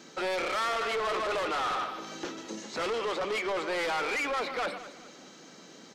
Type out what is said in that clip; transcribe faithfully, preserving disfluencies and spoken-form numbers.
De Radio Barcelona. Saludos amigos de Arribas Castro.